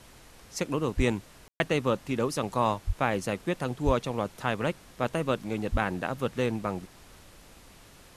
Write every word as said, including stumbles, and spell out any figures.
Set đấu đầu tiên, hai tay vợt thi đấu giằng co phải giải quyết thắng thua trong loạt tie break và tay vợt người Nhật Bản đã vượt lên bằng